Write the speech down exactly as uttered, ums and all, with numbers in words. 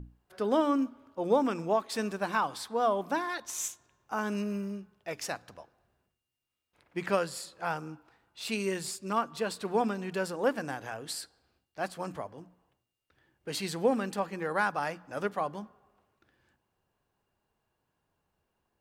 Left alone, a woman walks into the house. Well, that's unacceptable. Because um, she is not just a woman who doesn't live in that house. That's one problem. But she's a woman talking to a rabbi, another problem.